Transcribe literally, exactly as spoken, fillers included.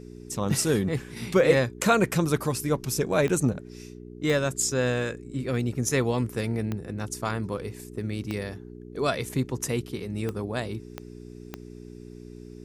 time soon. But yeah. It kind of comes across the opposite way, doesn't it? Yeah, that's, uh, I mean, you can say one thing and, and that's fine, but if the media, well, if people take it in the other way,